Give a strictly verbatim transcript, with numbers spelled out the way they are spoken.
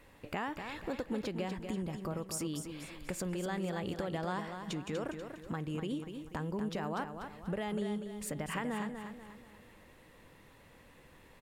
untuk mencegah tindak korupsi. Kesembilan nilai itu adalah jujur, mandiri, tanggung jawab, berani, sederhana,